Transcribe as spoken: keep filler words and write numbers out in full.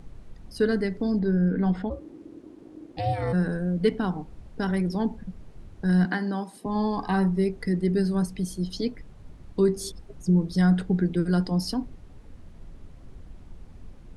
Cela dépend de l'enfant et euh, des parents. Par exemple, euh, un enfant avec des besoins spécifiques, autisme ou bien trouble de l'attention,